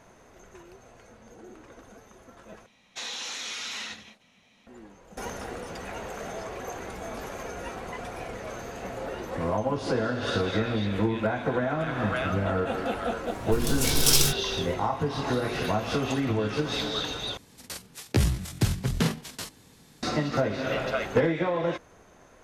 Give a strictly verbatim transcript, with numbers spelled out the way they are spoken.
We're almost there, so again we move back around and our horses in the opposite direction. Watch those lead horses. And tight. There you go. Let's